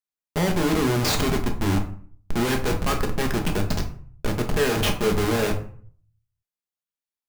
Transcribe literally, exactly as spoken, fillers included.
All the little ones stood at the booth, who waved their pocket handkerchiefs, and prepared to spread the way.